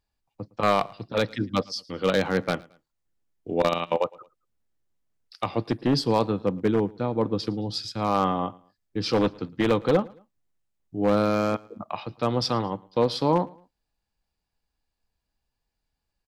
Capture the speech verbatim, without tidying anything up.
احطها احط عليها كيس بس من غير اي حاجه تانية. و... احط الكيس واقعد اتبله وبتاع، وبرضه اسيبه نص ساعه يشرب التتبيله وكده، واحطها مثلا على الطاسه.